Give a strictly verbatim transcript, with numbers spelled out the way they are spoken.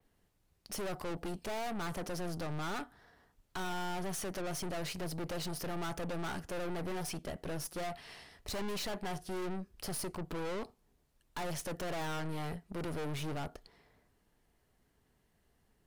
si to koupíte, máte to zase doma a zase je to vlastně další ta zbytečnost, kterou máte doma a kterou nevynosíte. Prostě přemýšlet nad tím, co si kupuju a jestli to reálně budu využívat.